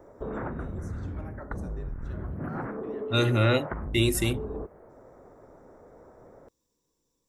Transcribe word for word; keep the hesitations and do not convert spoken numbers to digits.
insistiu na cabeça dele, tinha marcado, queria mentir. Aham, sim, sim.